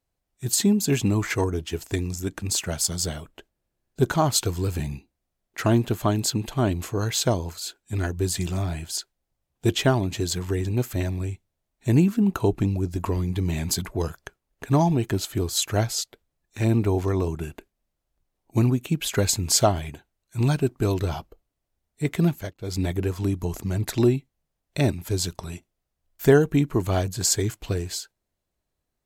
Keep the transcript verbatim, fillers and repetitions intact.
It seems there's no shortage of things that can stress us out. The cost of living, trying to find some time for ourselves in our busy lives, the challenges of raising a family, and even coping with the growing demands at work can all make us feel stressed and overloaded. When we keep stress inside and let it build up, it can affect us negatively both mentally and physically. Therapy provides a safe place